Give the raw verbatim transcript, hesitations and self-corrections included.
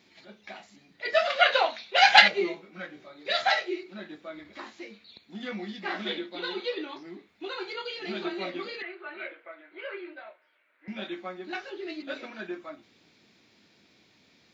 Et donc attends, là ça dit. On a défendu. Là ça dit. On a défendu. Cassé. Ni mo yi de défendu. Mo yi non. Mo ko yi no ko yi na défendu. Mo yi na défendu. Yi no yi ndaw. On a défendu. Là ça tu me yi. Est-ce qu'on a défendu?